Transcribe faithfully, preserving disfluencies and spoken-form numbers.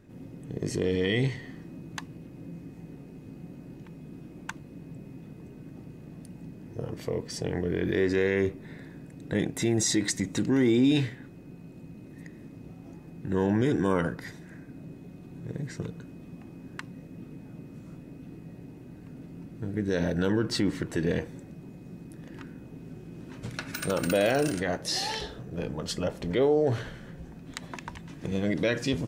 is a not focusing, but it is a nineteen sixty-three no mint mark. Excellent. Look at that, number two for today. Not bad. Got that much left to go, and I'll get back to you.